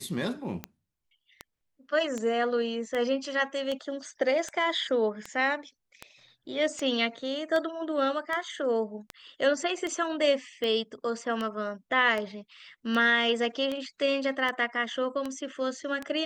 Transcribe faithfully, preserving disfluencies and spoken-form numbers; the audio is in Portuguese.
isso mesmo? Pois é, Luiz, a gente já teve aqui uns três cachorros, sabe? E assim, aqui todo mundo ama cachorro. Eu não sei se isso é um defeito ou se é uma vantagem, mas aqui a gente tende a tratar cachorro como se fosse uma criança.